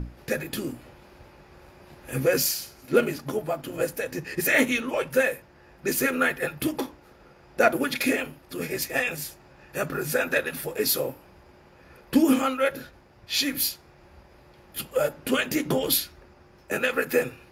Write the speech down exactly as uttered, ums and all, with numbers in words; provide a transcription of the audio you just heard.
thirty-two. And verse, let me go back to verse thirty. He said, he lodged there the same night and took that which came to his hands and presented it for Esau. two hundred sheep, uh, twenty goats, and everything.